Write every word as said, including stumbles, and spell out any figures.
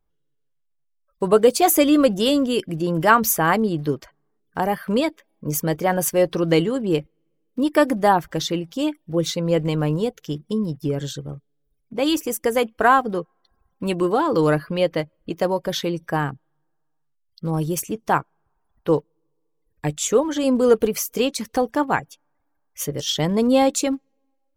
У богача Салима деньги к деньгам сами идут, а Рахмет, несмотря на свое трудолюбие, никогда в кошельке больше медной монетки и не держивал. Да если сказать правду, не бывало у Рахмета и того кошелька. Ну а если так, то о чем же им было при встречах толковать? Совершенно не о чем.